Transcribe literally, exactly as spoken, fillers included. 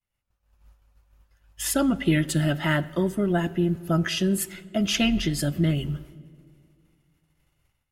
Some appear to have had overlapping functions and changes of name.